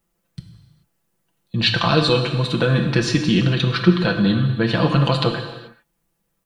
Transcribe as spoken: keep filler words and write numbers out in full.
In Stralsund musst du dann den Intercity in Richtung Stuttgart nehmen, welcher auch in Rostock